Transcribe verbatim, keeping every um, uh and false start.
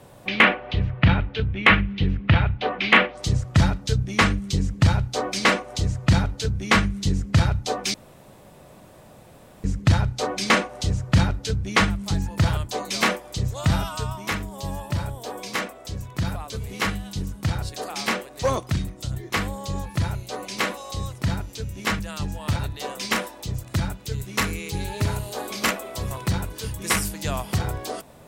It's got to be, it's got to be, it's got to be, it's got to be, it's got to be, it's got to be, it's got to be, it's got to be, it's got to be, it's got to be, it's got to be, it's got to be, it's got to be. Fuck.